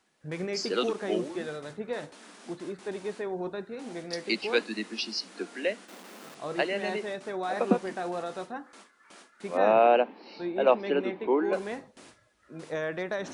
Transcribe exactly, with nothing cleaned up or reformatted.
Magnetic core का use किया जाता था, ठीक है, कुछ इस तरीके से वो होता थी magnetic core. Et tu vas te dépêcher s'il te plaît. और इसमें ऐसे ऐसे वायर लपेटा हुआ रहता था, ठीक है। तो इस मैग्नेटिक कोर में डेटा